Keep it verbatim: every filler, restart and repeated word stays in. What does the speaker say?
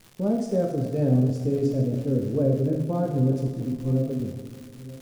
Flagstaff was down, the stays hadn't carried away, within five minutes it could be put up again.